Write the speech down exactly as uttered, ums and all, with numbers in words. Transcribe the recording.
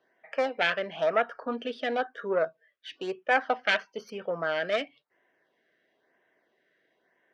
Ihre Werke waren heimatkundlicher Natur, später verfasste sie Romane